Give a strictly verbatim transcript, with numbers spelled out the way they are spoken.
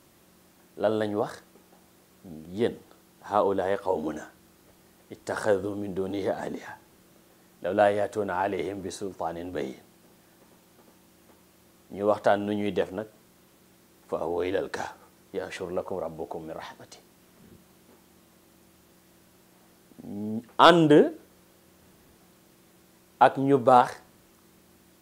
lan lañ wax yéen haulaai qawmuna ittaxadu min dunihi aliha lawlaa yaatuuna alayhim bi sultaanin bayyin ñu waxtaan nu ñuy def nag fa awu ilal kahf yanshur lakum rabbukum min rahmati ànd ak ñu baax